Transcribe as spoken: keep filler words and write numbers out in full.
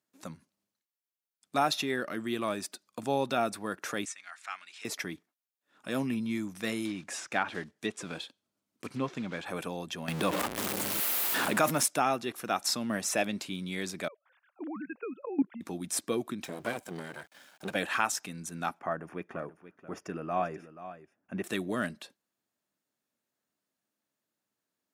them. Last year I realised of all Dad's work tracing our family history, I only knew vague, scattered bits of it, but nothing about how it all joined up. I got nostalgic for that summer seventeen years ago. I wondered if those old people we'd spoken to about the murder and about Haskins in that part of Wicklow were still alive, and if they weren't,